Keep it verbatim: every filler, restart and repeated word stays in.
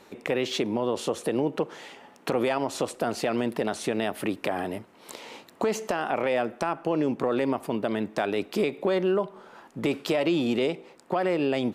Cresce in modo sostenuto, troviamo sostanzialmente nazioni africane. Questa realtà pone un problema fondamentale, che è quello di chiarire qual è